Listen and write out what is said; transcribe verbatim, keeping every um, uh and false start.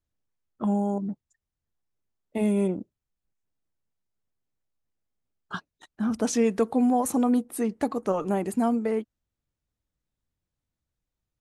ああ。ええ。あ、あ、私どこもそのみっつ行ったことないです。南米